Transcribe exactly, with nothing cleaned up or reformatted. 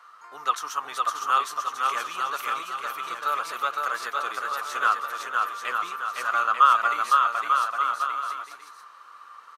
Un dels seus somnis personals que havien de fer tota la seva trajectòria excepcional. Epi serà demà a París.